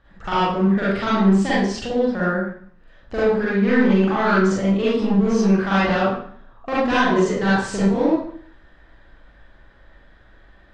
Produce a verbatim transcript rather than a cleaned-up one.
problem, her common sense told her, though her yearning arms and aching bosom cried out, "Oh God, is it not simple?"